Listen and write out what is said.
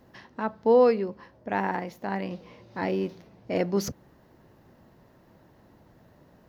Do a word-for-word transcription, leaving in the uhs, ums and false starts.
apoio para estarem aí é, buscando